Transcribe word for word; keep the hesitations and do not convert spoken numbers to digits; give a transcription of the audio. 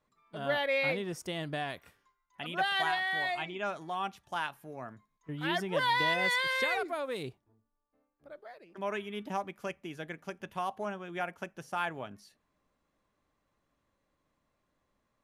I'm uh, ready. I need to stand back. I need I'm a ready. platform. I need a launch platform. You're using I'm a ready. desk. Shut up, Obi. But I'm ready. Moto, you need to help me click these. I'm going to click the top one, and we got to click the side ones.